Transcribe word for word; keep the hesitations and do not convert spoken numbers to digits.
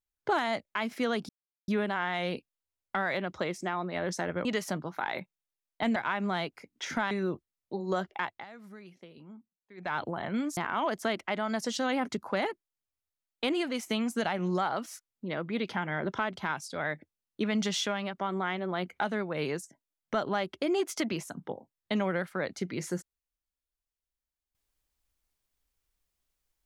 But I feel like you and I are in a place now on the other side of it. We need to simplify. And I'm like trying to look at everything through that lens. Now it's like, I don't necessarily have to quit any of these things that I love, you know, Beauty Counter or the podcast, or even just showing up online in like other ways. But like, it needs to be simple in order for it to be sustainable.